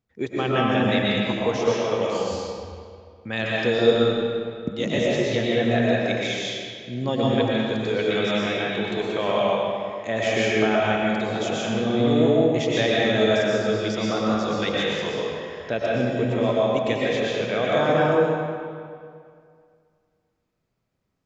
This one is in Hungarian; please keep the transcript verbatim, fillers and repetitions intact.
Őt már nem venném ki, akkor sokkal rossz. Mert uh, ugye ez egy ilyen rendeltetés. Nagyon meg tudja törni az irányítót, hogyha első pár megmutatása sem olyan jó, és te egyben lesz az önbizalmát, azon le is hozod. Tehát mondjuk, hogyha a mi kettesre reagálnál,